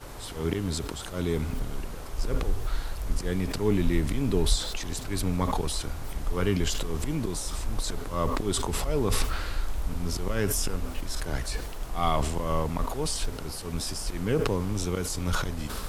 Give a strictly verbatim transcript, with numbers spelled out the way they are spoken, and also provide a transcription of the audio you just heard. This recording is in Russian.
В свое время запускали ребята из Apple, где они троллили Windows через призму macOS. И говорили, что Windows, функция по поиску файлов называется «искать», а в macOS, операционной системе Apple, она называется «находить».